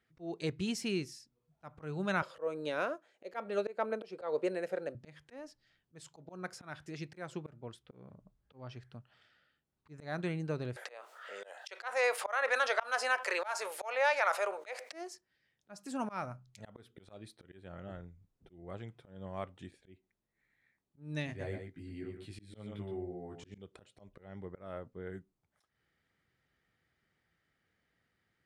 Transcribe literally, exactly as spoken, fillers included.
που επίσης τα προηγούμενα χρόνια έκαμε τότε έκαμε το Chicago, πήγαινε έφερνε παίχτες με σκοπό να ξαναχτίσει τρία Super Bowl στο το Washington. Η δεκαετία του ενενήντα το τελευταίο. Και κάθε φορά πήγαιναν και κάμνας είναι ακριβά συμβόλαια για να φέρουν παίχτες να στήσουν ομάδα. Μια από τις πιο σάδεις ιστορίες για μένα του Washington είναι ο αρ τζι θρι. Ναι. Η rookie season του touchdown που έκαμε που έπαιρα